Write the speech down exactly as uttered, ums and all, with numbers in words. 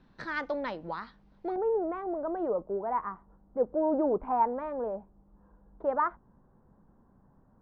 คานตรงไหนวะมึงไม่มีแม่งมึงก็ไม่อยู่กับกูก็ได้อะเดี๋ยวกูอยู่แทนแม่งเลยโอเคปะ